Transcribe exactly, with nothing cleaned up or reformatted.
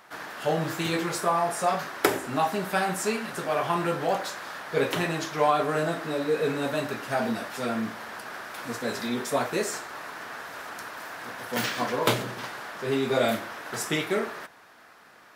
home theatre style sub. It's nothing fancy. It's about a hundred watt. Got a ten inch driver in it and, a, and an vented cabinet. Um, this basically looks like this. Get the front cover off. So here you've got a, a speaker.